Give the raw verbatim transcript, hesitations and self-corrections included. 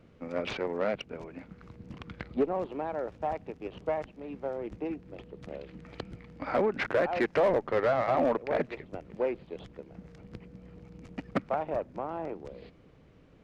That silver rats there, will you? You know, as a matter of fact, if you scratch me very deep, Mister President... I wouldn't scratch I, you at all, because I, I want to pat you. Wait just a minute. Wait just a minute. If I had my way,